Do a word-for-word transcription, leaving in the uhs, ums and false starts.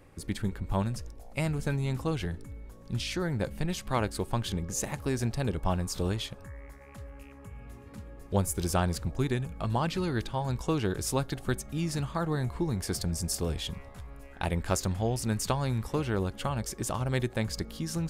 between components and within the enclosure, ensuring that finished products will function exactly as intended upon installation. Once the design is completed, a modular or tall enclosure is selected for its ease in hardware and cooling systems installation. Adding custom holes and installing enclosure electronics is automated thanks to Kiesling's